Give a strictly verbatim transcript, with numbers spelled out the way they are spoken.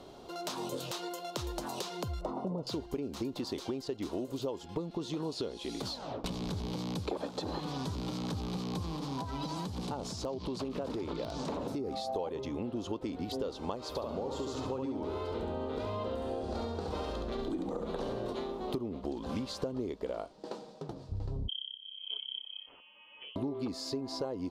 Uma surpreendente sequência de roubos aos bancos de Los Angeles. Give it to me. Assaltos em cadeia. E a história de um dos roteiristas mais famosos de Hollywood. We work. Trumbo Lista Negra. Lugue sem sair.